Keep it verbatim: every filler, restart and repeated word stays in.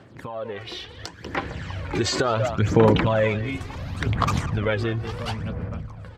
Varnish the stuff before applying the resin.